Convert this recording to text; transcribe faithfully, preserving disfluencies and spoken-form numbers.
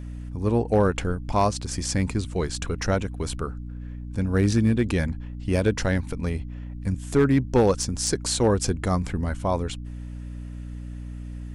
The little orator paused as he sank his voice to a tragic whisper. Then, raising it again, he added triumphantly, "And thirty bullets and six swords had gone through my father's